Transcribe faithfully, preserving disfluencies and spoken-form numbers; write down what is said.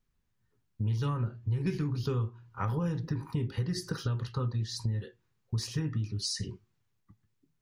Милон нэг л өглөө агуу эрдэмтний Парис дахь лабораторид ирснээр хүслээ биелүүлсэн юм.